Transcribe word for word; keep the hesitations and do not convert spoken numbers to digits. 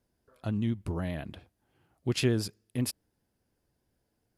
a new brand, which is in-